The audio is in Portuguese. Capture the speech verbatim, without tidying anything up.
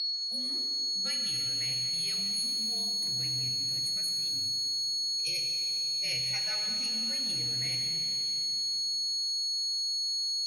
um banheiro, né, e eu uso um outro banheiro. Então, tipo assim, é, é, cada um tem um banheiro, né?